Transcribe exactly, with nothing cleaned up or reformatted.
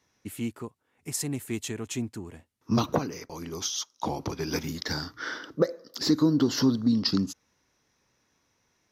fico e se ne fecero cinture. Ma qual è poi lo scopo della vita? Beh, secondo Suor Vincenzi